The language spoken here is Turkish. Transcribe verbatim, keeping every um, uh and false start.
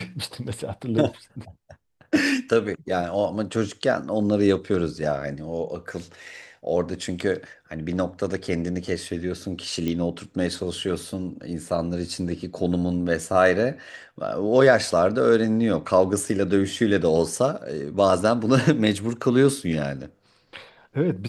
İşte mesela hatırlıyor musun? Tabii yani o ama çocukken onları yapıyoruz ya hani o akıl orada çünkü hani bir noktada kendini keşfediyorsun, kişiliğini oturtmaya çalışıyorsun, insanlar içindeki konumun vesaire. O yaşlarda öğreniliyor. Kavgasıyla dövüşüyle de olsa e, bazen buna mecbur kalıyorsun yani. Evet,